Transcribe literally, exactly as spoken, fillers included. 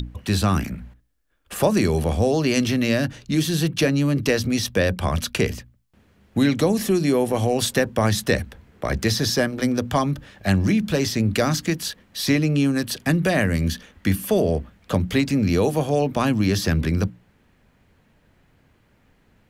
design. For the overhaul, the engineer uses a genuine DESME spare parts kit. We'll go through the overhaul step by step by disassembling the pump and replacing gaskets, sealing units and bearings before completing the overhaul by reassembling the